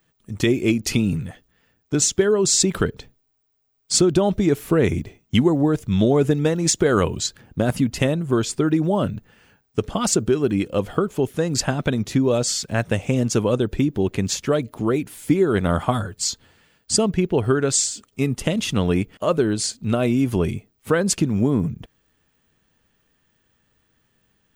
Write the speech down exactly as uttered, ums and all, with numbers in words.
Day eighteen. The Sparrow's Secret. So don't be afraid. You are worth more than many sparrows. Matthew ten, verse thirty-one. The possibility of hurtful things happening to us at the hands of other people can strike great fear in our hearts. Some people hurt us intentionally, others naively. Friends can wound.